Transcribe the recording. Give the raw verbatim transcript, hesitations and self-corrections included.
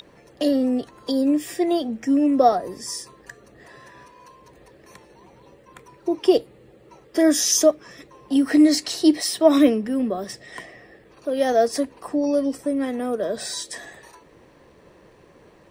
and infinite Goombas. Okay, there's so you can just keep spawning Goombas. So yeah, that's a cool little thing I noticed.